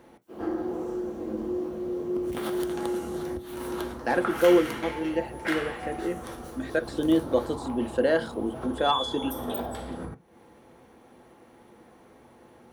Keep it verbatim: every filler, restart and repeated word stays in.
انت عارف الجو الحر اللي احنا فيه ده محتاج ايه؟ محتاج صينية بطاطس بالفراخ ويكون فيها عصير ليمون.